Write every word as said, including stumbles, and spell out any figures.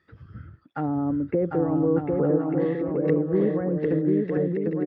Um, gave their own little twist. They rearranged the music.